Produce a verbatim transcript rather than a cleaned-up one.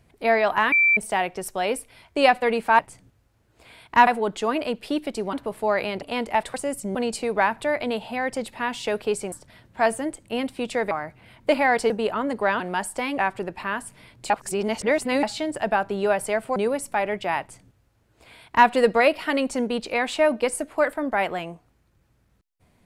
Aerial action static displays. The F thirty-five will join a P fifty-one before and, and F twenty-two Raptor in a Heritage Pass showcasing present and future of our. The Heritage will be on the ground on Mustang after the pass. There's no questions about the U S Air Force's newest fighter jet. After the break, Huntington Beach Air Show gets support from Breitling.